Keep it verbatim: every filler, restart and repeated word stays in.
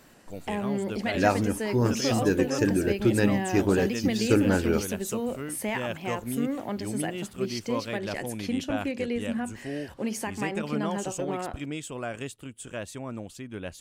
Ähm, ich meine, L'armure coïncide avec celle de la tonalité relative sol majeur. Das liegt mir sowieso sehr am Herzen und es ist einfach wichtig, weil ich als Kind schon viel gelesen habe und ich sage meinen Kindern halt auch immer,